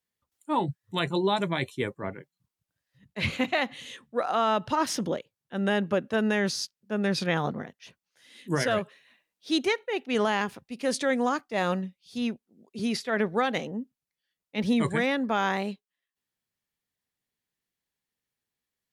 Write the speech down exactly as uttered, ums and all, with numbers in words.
Oh, like a lot of IKEA products. uh, possibly. And then, but then there's, then there's an Allen wrench. Right. So right. He did make me laugh because during lockdown, he, he started running and he okay. ran by